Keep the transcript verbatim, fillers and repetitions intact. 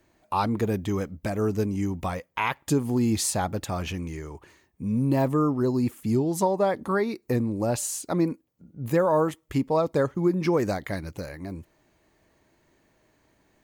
I'm going to do it better than you by actively sabotaging you never really feels all that great unless, I mean, there are people out there who enjoy that kind of thing. And